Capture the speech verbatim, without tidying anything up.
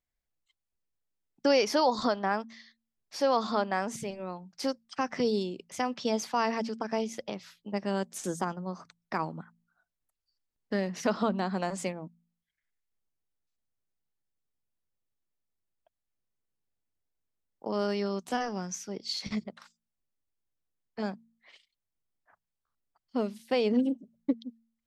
对，所以我很难，所以我很难形容。就它可以像 P S 五，它就大概是 F 那个纸张那么高嘛。对，所以很难很难形容。我有在玩 Switch，嗯，很废的。